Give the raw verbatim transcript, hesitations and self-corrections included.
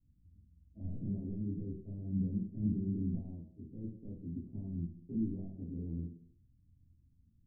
uh, in our rainy day fund and, and the ending balance, but those start to decline pretty rapidly over